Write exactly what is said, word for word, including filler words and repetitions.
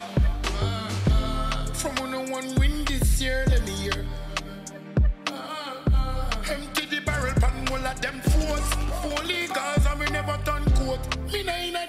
From one on one win this year, let me hear. Empty the barrel pan all of them force. Only cause I will never turn coat. Me nah in a